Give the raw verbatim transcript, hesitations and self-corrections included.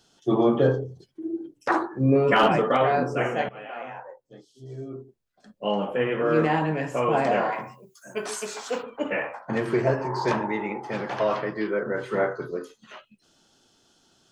Who moved it? Moved Councilor Browse, second by Abbott. Thank you. All in favor? Unanimous by Abbott. Okay. And if we had to extend the meeting at ten o'clock, I do that retroactively.